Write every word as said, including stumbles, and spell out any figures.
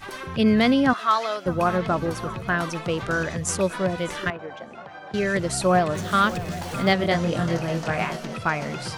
In many a hollow, the water bubbles with clouds of vapor and sulfuretted hydrogen. Here, the soil is hot and evidently underlaid by active fires.